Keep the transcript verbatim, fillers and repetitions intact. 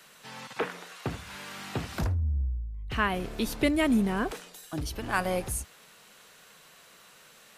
Hi, ich bin Janina. Und ich bin Alex.